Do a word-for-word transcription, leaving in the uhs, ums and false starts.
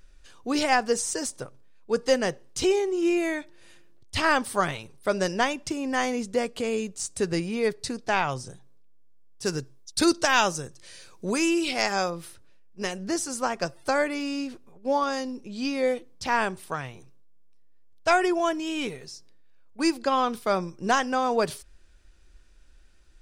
We have this system within a ten-year time frame from the nineteen nineties decades to the year two thousand, to the two thousands. We have, now this is like a thirty-one year time frame. thirty-one years. We've gone from not knowing what